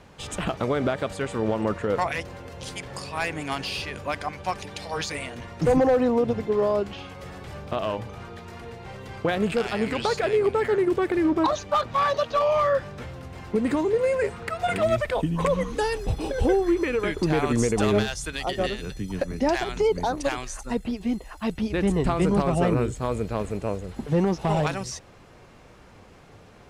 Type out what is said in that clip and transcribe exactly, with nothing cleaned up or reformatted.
I'm going back upstairs for one more trip. Bro, I keep climbing on shit like I'm fucking Tarzan. Someone already looted the garage. Uh-oh. Wait, I need to go, I need to go back, I need to go back, I need to go back, I need to go back. I'm stuck by the door! Let me go, let me leave it. Go, let me go, let me go. Oh, oh, we made it right. We made it, we made it, we made it. I got it. Yes, I did. I, I beat Vin. I beat Vin. Vin was behind me. Townsend, Townsend, Townsend. Vin was behind me. I don't see.